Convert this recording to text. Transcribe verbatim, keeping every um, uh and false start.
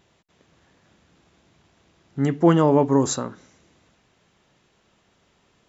не понял вопроса